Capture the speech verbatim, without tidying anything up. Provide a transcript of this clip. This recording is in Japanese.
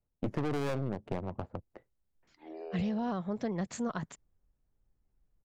いつ頃やるんだっけ、山笠って。あれは本当に夏の暑